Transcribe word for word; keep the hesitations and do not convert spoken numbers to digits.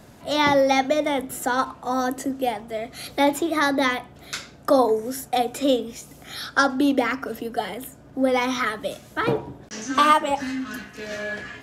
and lemon and salt all together. Let's see how that goes and tastes. I'll be back with you guys when I have it. Bye. I have it.